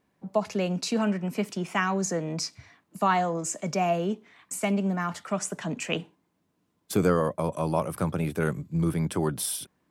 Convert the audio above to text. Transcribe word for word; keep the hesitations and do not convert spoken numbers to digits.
bottling two hundred fifty thousand vials a day, sending them out across the country. So there are a, a lot of companies that are moving towards